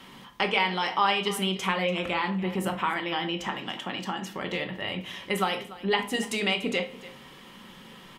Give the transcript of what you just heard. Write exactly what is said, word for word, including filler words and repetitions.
again, like, I just need telling again, because apparently I need telling like twenty times before I do anything, is like, letters do make a difference.